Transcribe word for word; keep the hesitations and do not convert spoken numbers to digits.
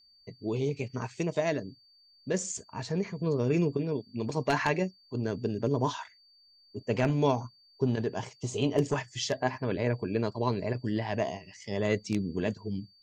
وهي كانت معفنه فعلا. بس عشان احنا كنا صغيرين وكنا بننبسط بقى حاجه، كنا بالنسبه لنا بحر والتجمع. كنا بنبقى تسعين ألف واحد في الشقة، احنا والعيلة كلنا طبعا، العيلة كلها بقى خالاتي وولادهم